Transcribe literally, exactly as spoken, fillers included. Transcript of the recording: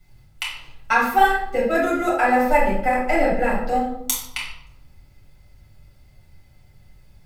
Afã teƒe ɖoɖo alafa ɖeka ele blaatɔ̃.